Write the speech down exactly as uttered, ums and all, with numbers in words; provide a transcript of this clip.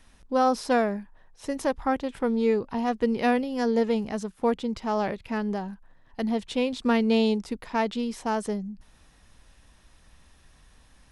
Well, sir, since I parted from you, I have been earning a living as a fortune teller at Kanda, and have changed my name to Kaji Sazin.